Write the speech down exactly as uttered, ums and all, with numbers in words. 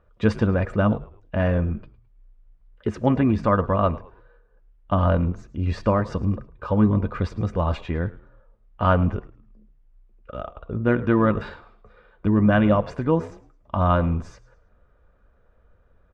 just to the next level. Um, it's one thing you start a brand and you start something coming on to Christmas last year, and uh, there there were there were many obstacles, and